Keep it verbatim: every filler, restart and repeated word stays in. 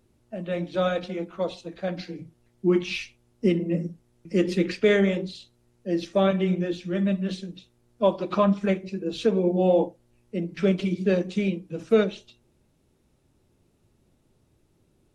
and anxiety across the country, which in its experience is finding this reminiscent of the conflict of the Civil War in twenty thirteen, the first